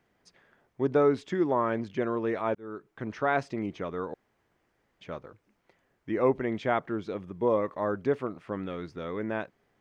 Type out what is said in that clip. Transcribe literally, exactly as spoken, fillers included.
with those two lines generally either contrasting each other or each other. The opening chapters of the book are different from those, though, in that